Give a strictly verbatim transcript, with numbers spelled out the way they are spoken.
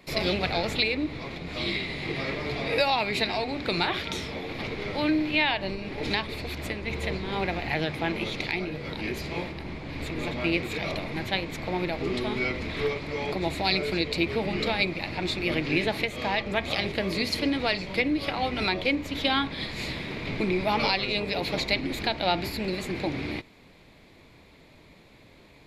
Irgendwas ausleben. Ja, habe ich dann auch gut gemacht. Und ja, dann nach fünfzehn, sechzehn Mal oder was, also das waren echt einige alles. Ich habe gesagt, nee, jetzt reicht auch. Und dann sage ich, jetzt kommen wir wieder runter. Kommen wir vor allen Dingen von der Theke runter. Irgendwie haben schon ihre Gläser festgehalten, was ich eigentlich ganz süß finde, weil die kennen mich ja auch und man kennt sich ja. Und die haben alle irgendwie auch Verständnis gehabt, aber bis zu einem gewissen Punkt.